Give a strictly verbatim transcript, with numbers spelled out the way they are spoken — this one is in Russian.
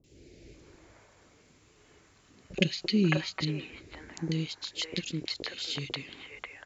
простые истины двести четырнадцатая серия.